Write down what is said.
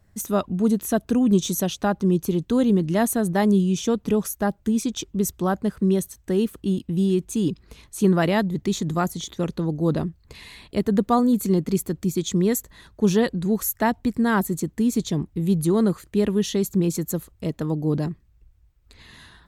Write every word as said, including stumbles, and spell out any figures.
будет сотрудничать со штатами и территориями для создания еще триста тысяч бесплатных мест ТЭЙФ и ви эй ти с января две тысячи двадцать четвёртого года. Это дополнительные триста тысяч мест к уже двумстам пятнадцати тысячам, введенных в первые шесть месяцев этого года.